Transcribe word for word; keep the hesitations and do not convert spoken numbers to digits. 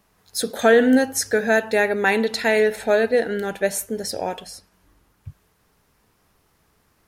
Zu Colmnitz gehört der Gemeindeteil Folge im Nordwesten des Ortes.